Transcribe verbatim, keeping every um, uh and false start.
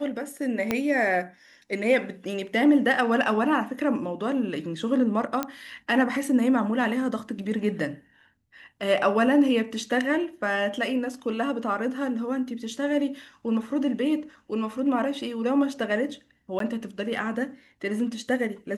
بس ان هي ان هي بت يعني بتعمل ده. اولا اولا على فكره موضوع ال- يعني شغل المراه، انا بحس ان هي معمول عليها ضغط كبير جدا. آه، اولا هي بتشتغل، فتلاقي الناس كلها بتعرضها اللي هو انتي بتشتغلي والمفروض البيت والمفروض معرفش ايه، ولو ما اشتغلتش هو انت هتفضلي قاعده؟ انت لازم تشتغلي،